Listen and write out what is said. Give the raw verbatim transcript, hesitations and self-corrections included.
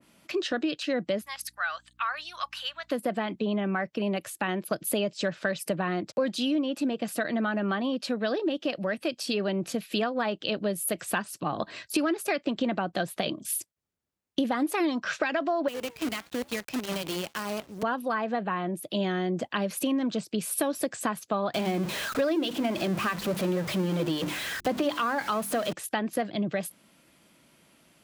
contribute to your business growth? Are you okay with this event being a marketing expense? Let's say it's your first event. Or do you need to make a certain amount of money to really make it worth it to you and to feel like it was successful? So you want to start thinking about those things. Events are an incredible way to connect with your community. I love live events, and I've seen them just be so successful in really making an impact within your community. But they are also expensive and risky.